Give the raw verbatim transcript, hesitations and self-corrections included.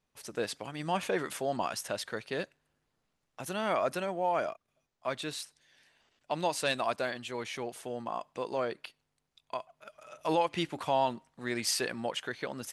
after this. But I mean, my favorite format is Test cricket. I don't know. I don't know why. I just I'm not saying that I don't enjoy short format, but like a, a lot of people can't really sit and watch cricket on the